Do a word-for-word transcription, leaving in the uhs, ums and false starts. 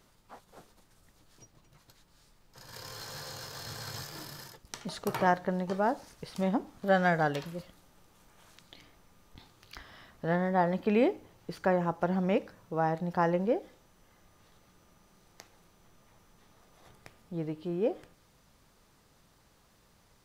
इसको तैयार करने के बाद इसमें हम रनर डालेंगे। रनर डालने के लिए इसका यहाँ पर हम एक वायर निकालेंगे। ये देखिए, ये